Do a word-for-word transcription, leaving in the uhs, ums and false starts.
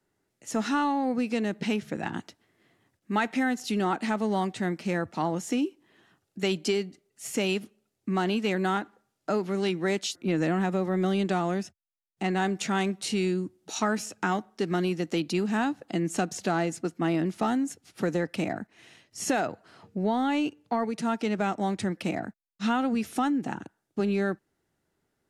So how are we going to pay for that? My parents do not have a long-term care policy. They did save money. They are not overly rich. You know, they don't have over a million dollars. And I'm trying to parse out the money that they do have and subsidize with my own funds for their care. So why are we talking about long-term care? How do we fund that when you're